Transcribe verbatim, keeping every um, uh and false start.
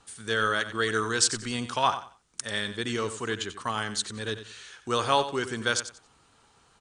they're at greater risk of being caught. And video footage of crimes committed will help with investigation.